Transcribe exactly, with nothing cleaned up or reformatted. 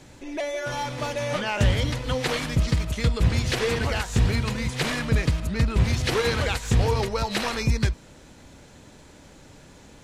Now there ain't no way that you can kill a beast dead. I got Middle East women and Middle East bread. I got oil well money in the